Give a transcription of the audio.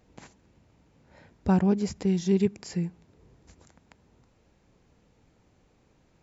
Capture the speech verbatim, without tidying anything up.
породистые жеребцы